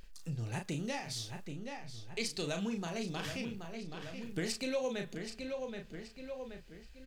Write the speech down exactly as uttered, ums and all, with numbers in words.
No la tengas, no la tengas. No la Esto da muy mala imagen, muy mala imagen. Pero es que luego me, pero es que luego me, pero es que luego me, pero es que